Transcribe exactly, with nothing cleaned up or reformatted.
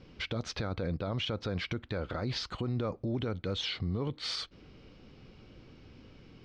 Staatstheater in Darmstadt sein Stück Der Reichsgründer oder das Schmürz.